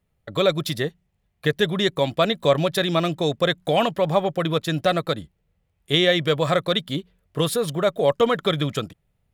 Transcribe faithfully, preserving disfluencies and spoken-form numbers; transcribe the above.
ରାଗ ଲାଗୁଚି ଯେ କେତେଗୁଡ଼ିଏ କମ୍ପାନୀ କର୍ମଚାରୀମାନଙ୍କ ଉପରେ କ'ଣ ପ୍ରଭାବ ପଡ଼ିବ ଚିନ୍ତା ନକରି, ଏ.ଆଇ. ବ୍ୟବହାର କରିକି ପ୍ରୋସେସ୍‌ଗୁଡ଼ାକୁ ଅଟୋମେଟ୍ କରିଦଉଚନ୍ତି ।